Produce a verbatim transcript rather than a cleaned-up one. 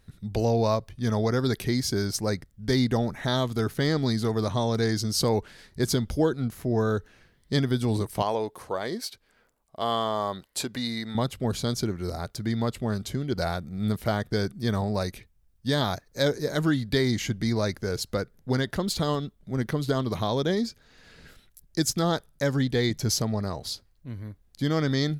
blow up, you know, whatever the case is, like they don't have their families over the holidays. And so it's important for individuals that follow Christ um, to be much more sensitive to that, to be much more in tune to that. And the fact that, you know, like, yeah, e- every day should be like this. But when it comes down, when it comes down to the holidays, it's not every day to someone else. Mm-hmm. Do you know what I mean?